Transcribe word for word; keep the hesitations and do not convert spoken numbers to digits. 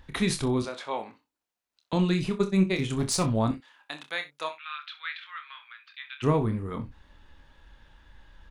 Christo was at home. Only he was engaged with someone and begged Dongla to wait for a moment in the drawing room.